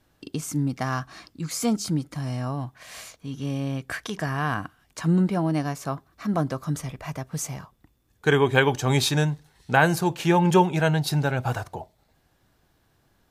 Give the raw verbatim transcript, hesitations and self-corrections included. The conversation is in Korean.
있습니다. 육 센티미터예요. 이게 크기가 전문 병원에 가서 한 번 더 검사를 받아보세요. 그리고 결국 정희 씨는 난소 기형종이라는 진단을 받았고